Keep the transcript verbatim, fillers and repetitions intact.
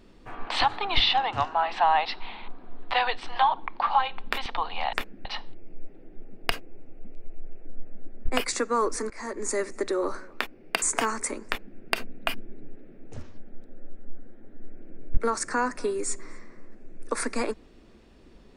Something is showing on my side, though it's not quite visible yet. Extra bolts and curtains over the door. Starting. Lost car keys. Or forgetting